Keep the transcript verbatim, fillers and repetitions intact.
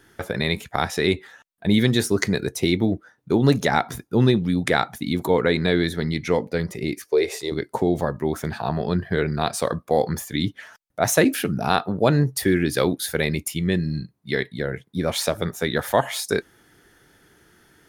with it in any capacity. And even just looking at the table, the only gap, the only real gap that you've got right now is when you drop down to eighth place and you've got Cove, Arbroath and Hamilton who are in that sort of bottom three. But aside from that, one, two results for any team in you're, you're either seventh or you're first. It,